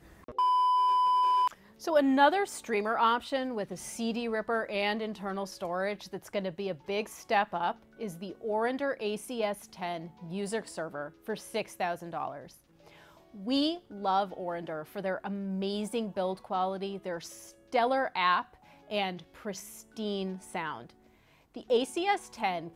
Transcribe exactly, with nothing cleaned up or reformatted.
So another streamer option with a C D ripper and internal storage that's going to be a big step up is the Orander A C S ten user server for six thousand dollars. We love Orander for their amazing build quality, their stellar app, and pristine sound. The A C S ten